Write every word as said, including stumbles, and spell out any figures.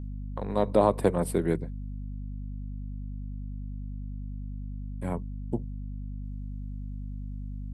Onlar daha temel seviyede. Ya bu